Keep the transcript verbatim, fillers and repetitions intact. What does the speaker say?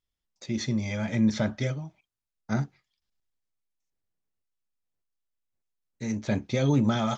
Sí, sí, nieva. En Santiago, ¿ah? En Santiago y más